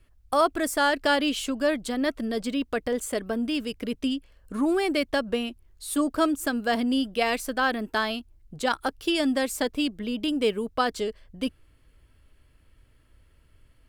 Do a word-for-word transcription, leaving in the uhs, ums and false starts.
अप्रसारकारी sugar जनत नजरी पटल सरबंधी विकृति रुऐं दे धब्बें, सूखम संवहनी गैरसधारणताएं जां अक्खी अंदर सतही ब्लीडिंग दे रूपा च दिक्खी